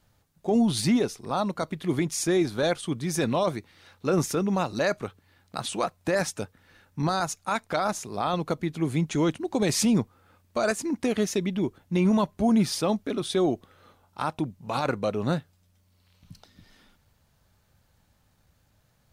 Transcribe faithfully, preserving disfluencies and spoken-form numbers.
com Uzias, lá no capítulo vinte e seis, verso dezenove, lançando uma lepra na sua testa. Mas Acás, lá no capítulo vinte e oito, no comecinho, parece não ter recebido nenhuma punição pelo seu ato bárbaro, né?